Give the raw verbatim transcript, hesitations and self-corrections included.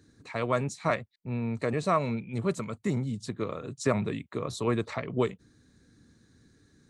台湾菜，嗯，感觉上你会怎么定义这个这样的一个所谓的台味？